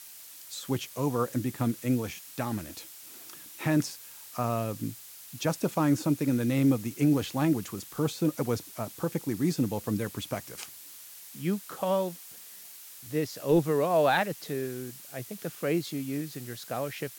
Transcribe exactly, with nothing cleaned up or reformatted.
switch over and become English dominant. Hence, um, justifying something in the name of the English language was person was uh, perfectly reasonable from their perspective. You call this overall attitude, I think the phrase you use in your scholarship